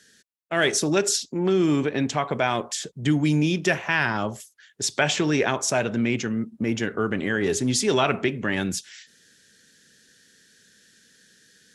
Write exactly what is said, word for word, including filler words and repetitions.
All right, so let's move and talk about, do we need to have, especially outside of the major, major urban areas? And you see a lot of big brands